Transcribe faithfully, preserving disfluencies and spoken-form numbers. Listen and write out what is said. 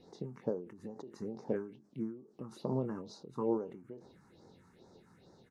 in code is entered in code you or someone else has already written.